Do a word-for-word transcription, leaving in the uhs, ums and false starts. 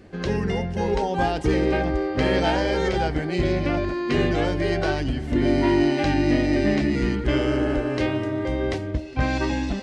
où nous pourrons bâtir des rêves d'avenir, une vie magnifique.